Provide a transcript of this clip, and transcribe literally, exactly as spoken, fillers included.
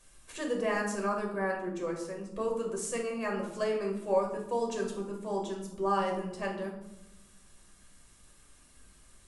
After the dance and other grand rejoicings, both of the singing and the flaming forth, effulgence with effulgence, blithe and tender,